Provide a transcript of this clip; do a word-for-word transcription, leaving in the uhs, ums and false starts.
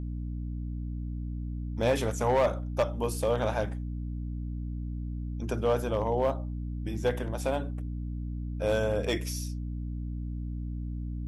ماشي بس هو، طب بص اقول لك على حاجه. انت دلوقتي لو هو بيذاكر مثلا آه اكس،